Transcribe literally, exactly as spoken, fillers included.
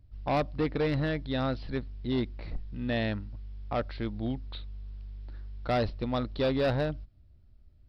आप देख रहे हैं कि यहाँ सिर्फ एक नेम एट्रीब्यूट का इस्तेमाल किया गया है।